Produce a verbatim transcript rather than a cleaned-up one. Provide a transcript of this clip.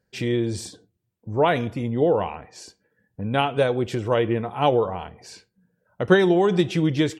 which is right in your eyes and not that which is right in our eyes. I pray, Lord, that you would just